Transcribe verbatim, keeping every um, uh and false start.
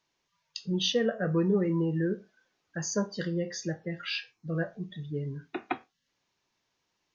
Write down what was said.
Michel Abonneau est né le à Saint-Yrieix-la-Perche dans la Haute-Vienne.